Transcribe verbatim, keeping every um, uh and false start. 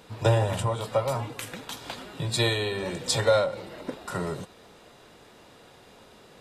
네, 좋아졌다가 이제 제가 그